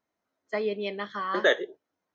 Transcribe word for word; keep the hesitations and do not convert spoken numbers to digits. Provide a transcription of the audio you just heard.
ใจเย็นๆนะคะตั้งแต่ที่